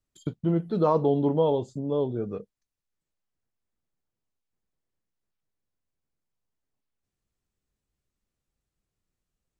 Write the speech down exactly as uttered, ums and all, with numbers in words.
Sütlü mütlü daha dondurma havasında oluyordu.